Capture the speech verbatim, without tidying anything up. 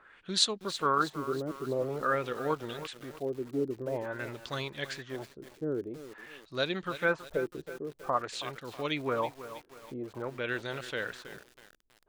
Whoso prefers either matrimony or other ordinance before the good of man and the plain exigence of charity, let him profess Papist or Protestant or what he will, he is no better than a Pharisee.